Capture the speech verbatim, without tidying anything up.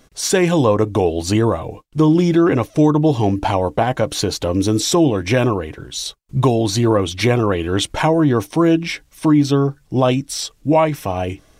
Say hello to Goal Zero, the leader in affordable home power backup systems and solar generators. Goal Zero's generators power your fridge, freezer, lights, Wi-Fi,